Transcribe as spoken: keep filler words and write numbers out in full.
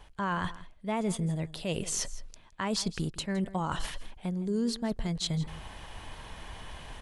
Ah, that is another case. I should be turned off and lose my pension.